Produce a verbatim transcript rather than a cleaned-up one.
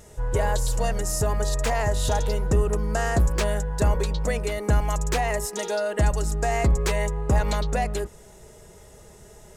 Yeah, I swim in so much cash, I can do the math, man. Don't be bringing on my past, nigga, that was back then. Had my back